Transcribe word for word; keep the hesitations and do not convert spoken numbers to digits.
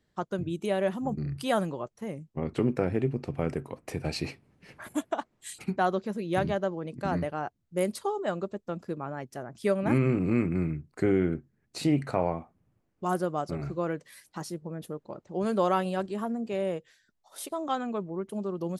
봤던 미디어를 한번 음, 복귀하는 것 같아. 어, 좀 이따 해리포터 봐야 될 것 같아, 다시. 나도 계속 음, 이야기하다 보니까 음, 내가 맨 처음에 언급했던 그 만화 있잖아. 음, 기억나? 음, 음. 그, 치이카와, 맞아, 맞아. 응, 그거를 다시 보면 좋을 것 같아. 오늘 너랑 이야기하는 게 시간 가는 걸 모를 정도로 너무